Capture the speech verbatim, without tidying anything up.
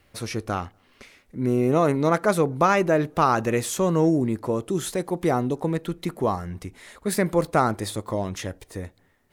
società. No, non a caso Baida il padre, sono unico, tu stai copiando come tutti quanti. Questo è importante, sto concept.